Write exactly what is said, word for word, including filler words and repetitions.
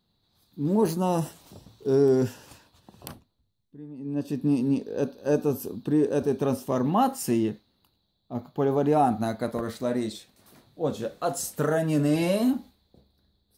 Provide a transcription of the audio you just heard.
можно, э, значит, не, не, этот, при этой трансформации, поливариантной, о которой шла речь, отже, отстранены,